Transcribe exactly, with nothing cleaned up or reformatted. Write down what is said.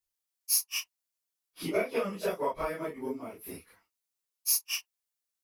Gima kelo michako apaya maduong' mar Thika.